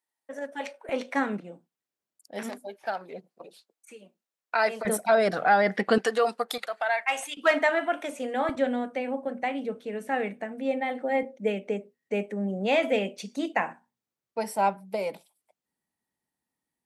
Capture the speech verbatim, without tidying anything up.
Ese fue el, el cambio. Ese fue el cambio. Sí. Ay, pues Entonces, a ver, a ver, te cuento yo un poquito para... Ay, sí, cuéntame porque si no, yo no te dejo contar y yo quiero saber también algo de, de, de, de tu niñez, de chiquita. Pues a ver,